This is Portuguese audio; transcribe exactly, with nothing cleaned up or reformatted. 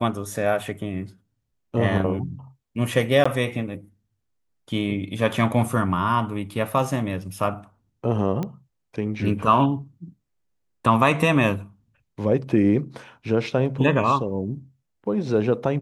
quando você acha que é, Aham. não cheguei a ver que, que já tinham confirmado e que ia fazer mesmo, sabe? Aham. Entendi. Então, então vai ter mesmo. Vai ter, já está em Legal. produção. Pois é, já está em